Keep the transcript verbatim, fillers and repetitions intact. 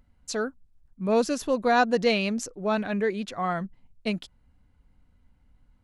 Sir, Moses will grab the dames, one under each arm, and